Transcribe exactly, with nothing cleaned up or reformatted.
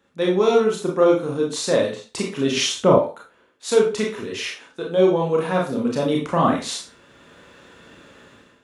They were, as the broker had said, ticklish stock, so ticklish that no one would have them at any price.